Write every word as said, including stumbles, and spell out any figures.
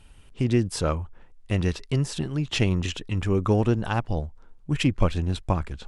He did so, and it instantly changed into a golden apple, which he put in his pocket.